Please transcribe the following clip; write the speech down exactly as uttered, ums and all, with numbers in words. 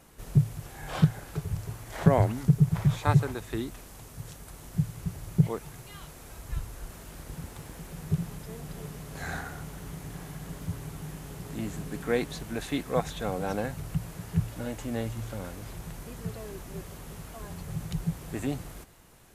from Château-Lafite, or these are the grapes of Lafite Rothschild, Anna, nineteen eighty-five. Is he?